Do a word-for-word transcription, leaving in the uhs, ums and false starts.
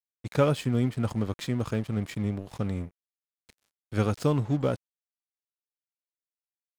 עיקר השינויים שאנחנו מבקשים בחיים שלנו הם שינויים רוחניים. ורצון הוא בעצמו